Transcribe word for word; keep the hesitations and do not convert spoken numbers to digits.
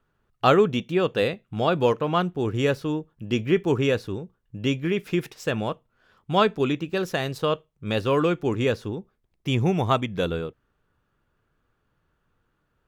আৰু দ্বিতীয়তে মই বৰ্তমান পঢ়ি আছোঁ ডিগ্ৰী পঢ়ি আছোঁ ডিগ্ৰী ফিফ্থ ছেমত মই পলিটিকেল ছায়েঞ্চত মেজৰ লৈ পঢ়ি আছোঁ তিহু মহাবিদ্যালয়ত